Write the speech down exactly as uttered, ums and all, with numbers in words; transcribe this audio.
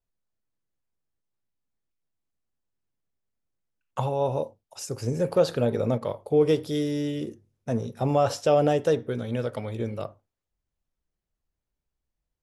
ああ、すごく全然詳しくないけど、なんか攻撃、何、あんましちゃわないタイプの犬とかもいるんだ。